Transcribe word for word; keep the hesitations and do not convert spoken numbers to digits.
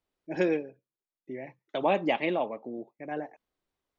เออ ดีไหม แต่ว่าอยากให้หล่อกว่ากู แค่นั้นแหละ